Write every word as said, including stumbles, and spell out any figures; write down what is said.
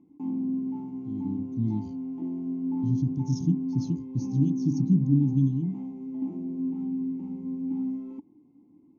Euh, comment dire? Je vais faire pâtisserie, c'est sûr. Parce que tu vois, c'est c'est cool, boulanger-nérie.